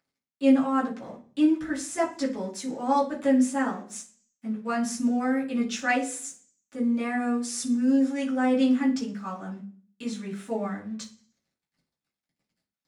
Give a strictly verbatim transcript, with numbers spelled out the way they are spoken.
inaudible, imperceptible to all but themselves, and once more in a trice the narrow, smoothly gliding hunting column is reformed.